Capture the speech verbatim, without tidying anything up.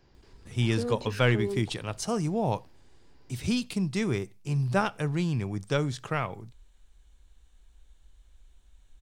he has got a very big future. And I tell you what, if he can do it in that arena with those crowds,